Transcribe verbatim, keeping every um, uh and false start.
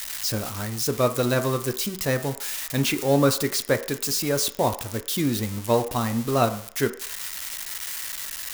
her eyes above the level of the tea-table, and she almost expected to see a spot of accusing vulpine blood drip